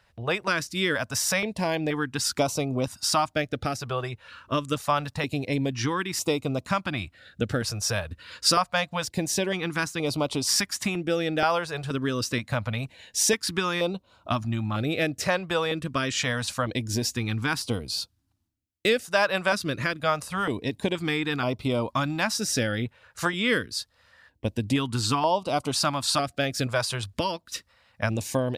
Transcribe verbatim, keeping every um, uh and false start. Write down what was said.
late last year, at the same time they were discussing with SoftBank the possibility of the fund taking a majority stake in the company, the person said. SoftBank was considering investing as much as sixteen billion dollars into the real estate company, six billion dollars of new money, and ten billion dollars to buy shares from existing investors. If that investment had gone through, it could have made an I P O unnecessary for years. But the deal dissolved after some of SoftBank's investors balked, and the firm